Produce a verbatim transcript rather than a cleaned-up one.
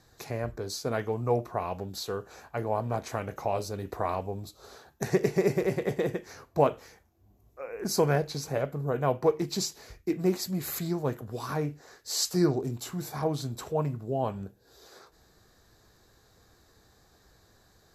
campus. And I go, no problem, sir. I go, I'm not trying to cause any problems. But uh, so that just happened right now. But it just, it makes me feel like, why still in two thousand twenty-one